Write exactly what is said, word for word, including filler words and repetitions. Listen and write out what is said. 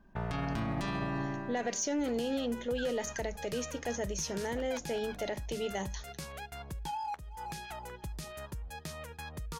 La versión en línea incluye las características adicionales de interactividad.